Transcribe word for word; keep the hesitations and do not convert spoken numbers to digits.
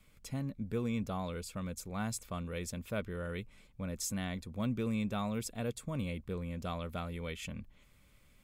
ten billion dollars from its last fundraise in February, when it snagged one billion dollars at a twenty-eight billion dollars valuation.